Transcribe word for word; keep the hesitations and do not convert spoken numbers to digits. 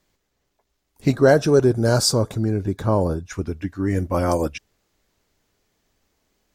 He graduated Nassau Community College with a degree in biology.